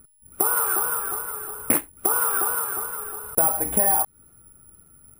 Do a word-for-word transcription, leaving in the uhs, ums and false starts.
Stop the cap.